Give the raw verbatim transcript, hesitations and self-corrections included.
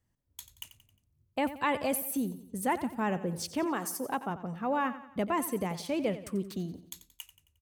F R S C za ta fara binciken masu ababen hawa da ba su da shaidar tuƙi.